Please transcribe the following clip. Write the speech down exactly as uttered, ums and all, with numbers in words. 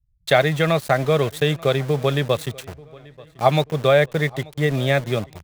ଚାରିଜଣ ସାଙ୍ଗ ରୋଷେଇ କରିବୁ ବୋଲି ବସିଛୁ, ଆମକୁ ଦୟାକରି ଟିକିଏ ନିଆଁ ଦିଅନ୍ତୁ ।